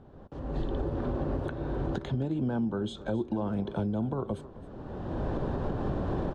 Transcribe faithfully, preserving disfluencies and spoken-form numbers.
The committee members outlined a number of